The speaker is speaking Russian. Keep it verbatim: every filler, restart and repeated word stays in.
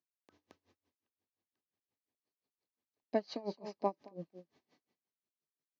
Поселка в Попу.